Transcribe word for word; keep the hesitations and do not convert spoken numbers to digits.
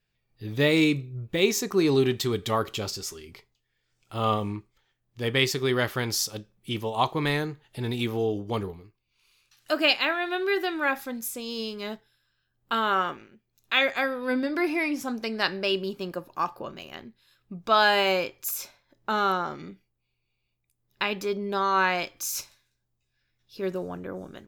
They basically alluded to a dark Justice League. Um, they basically reference an evil Aquaman and an evil Wonder Woman. Okay, I remember them referencing... Um, I, I remember hearing something that made me think of Aquaman, but um, I did not hear the Wonder Woman